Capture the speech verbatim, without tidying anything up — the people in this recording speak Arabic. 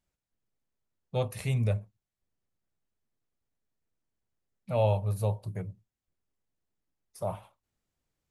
هو التخين ده. اه بالظبط كده. صح.